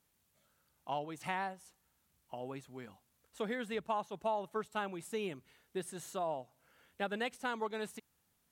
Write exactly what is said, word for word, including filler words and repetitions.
Always has, always will. So here's the Apostle Paul, the first time we see him. This is Saul. Now the next time we're going to see